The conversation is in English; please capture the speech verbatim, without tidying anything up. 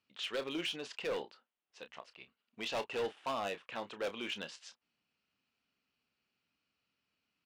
Each revolutionist killed, said Trotsky. We shall kill five counter-revolutionists.